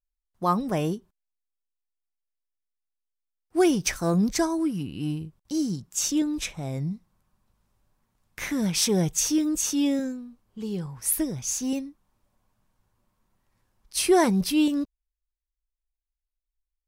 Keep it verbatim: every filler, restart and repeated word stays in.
王维。渭城朝雨浥轻尘，客舍青青柳色新。劝君